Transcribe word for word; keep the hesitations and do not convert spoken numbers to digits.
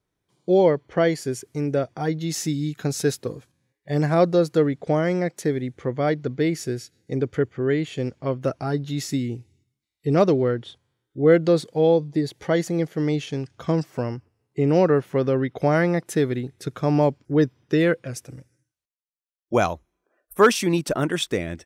or prices in the I G C E consist of? And how does the requiring activity provide the basis in the preparation of the I G C E? In other words, where does all this pricing information come from in order for the requiring activity to come up with their estimate? Well, first you need to understand